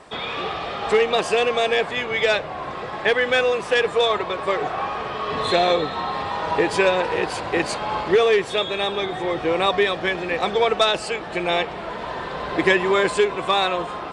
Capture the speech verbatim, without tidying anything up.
Between my son and my nephew, we got every medal in the state of Florida but first. So it's uh, it's it's really something I'm looking forward to, and I'll be on pins and needles. I'm going to buy a suit tonight because you wear a suit in the finals.